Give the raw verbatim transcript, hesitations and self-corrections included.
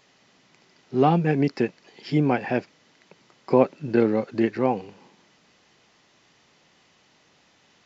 Lam admitted he might have got the date wrong